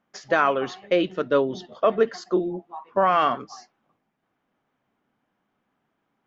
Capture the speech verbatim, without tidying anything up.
dollars paid for those public school proms.